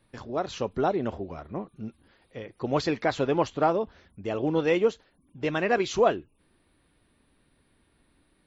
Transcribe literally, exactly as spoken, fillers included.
jugar, soplar y no jugar, ¿no? Eh, como es el caso demostrado de alguno de ellos de manera visual.